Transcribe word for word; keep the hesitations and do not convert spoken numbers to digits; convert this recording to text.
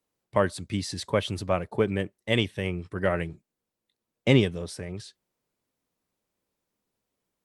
parts and pieces, questions about equipment, anything regarding any of those things,